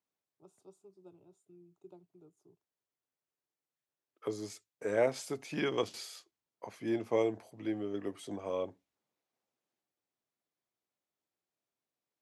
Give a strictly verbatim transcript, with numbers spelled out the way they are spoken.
Was was sind so deine ersten Gedanken dazu? Also, das erste Tier, was auf jeden Fall 'n Problem wäre, wäre, glaube ich, so 'n Hahn.